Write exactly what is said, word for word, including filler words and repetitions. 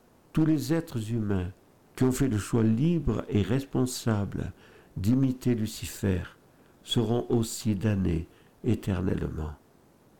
Tous les êtres humains qui ont fait le choix libre et responsable d'imiter Lucifer seront aussi damnés éternellement.